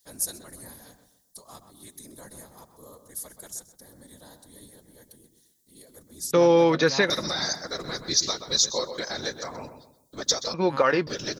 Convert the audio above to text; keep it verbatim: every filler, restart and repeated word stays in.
Pension बढ़िया है, तो आप ये तीन गाड़ियां आप प्रेफर कर सकते हैं। मेरी राय तो यही है भैया कि ये अगर बीस तो जैसे अगर मैं अगर मैं बीस लाख में स्कॉर्पियो लेता हूँ, मैं चाहता हूँ वो गाड़ी